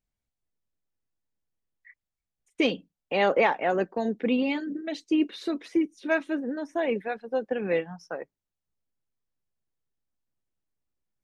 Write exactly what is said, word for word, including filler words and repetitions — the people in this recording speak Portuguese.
Sim, ela, é, ela compreende, mas tipo, se eu preciso, vai fazer, não sei, vai fazer outra vez, não sei.